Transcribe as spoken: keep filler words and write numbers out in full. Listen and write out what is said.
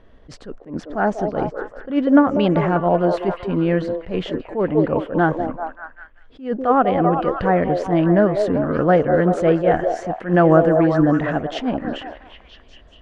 He took things placidly, but he did not mean to have all those fifteen years of patient courting go for nothing. He had thought Anne would get tired of saying no sooner or later and say yes, if for no other reason than to have a change.